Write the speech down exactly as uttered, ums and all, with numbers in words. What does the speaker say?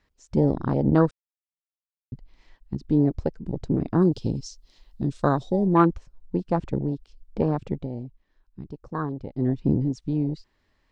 Still, I had no as being applicable to my own case, and for a whole month, week after week, day after day, I declined to entertain his views.